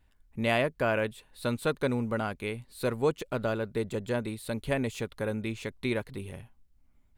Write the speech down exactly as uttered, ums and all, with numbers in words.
ਨਿਆਇਕ ਕਾਰਜ ਸੰਸਦ ਕਾਨੂੰਨ ਬਣਾ ਕੇ ਸਰਵਉੱਚ ਅਦਾਲਤ ਦੇ ਜੱਜਾਂ ਦੀ ਸੰਖਿਆ ਨਿਸ਼ਚਤ ਕਰਨ ਦੀ ਸ਼ਕਤੀ ਰੱਖਦੀ ਹੈ।